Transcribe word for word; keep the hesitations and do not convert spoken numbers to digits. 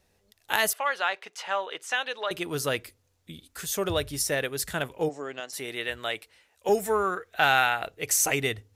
As far as I could tell, it sounded like it was like, sort of like you said, it was kind of over enunciated and like over uh, excited